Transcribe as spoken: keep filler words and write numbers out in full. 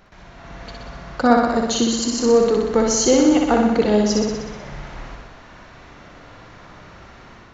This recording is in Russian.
как очистить воду в бассейне от грязи